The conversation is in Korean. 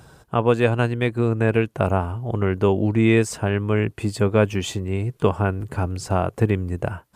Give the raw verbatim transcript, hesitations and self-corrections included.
아버지 하나님의 그 은혜를 따라 오늘도 우리의 삶을 빚어가 주시니 또한 감사드립니다.